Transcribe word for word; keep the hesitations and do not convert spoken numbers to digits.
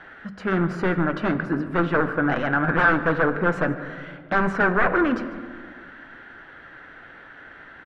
the term serve and return because it's visual for me and I'm a very visual person. And so what we need to